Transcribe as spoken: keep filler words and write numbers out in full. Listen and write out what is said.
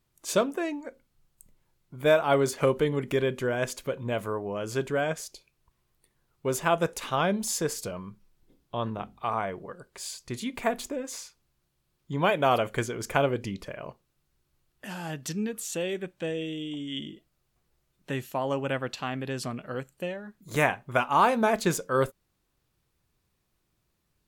Something that I was hoping would get addressed but never was addressed was how the time system on the eye works. Did you catch this? You might not have, because it was kind of a detail. Uh, didn't it say that they they follow whatever time it is on Earth there? Yeah, the eye matches Earth.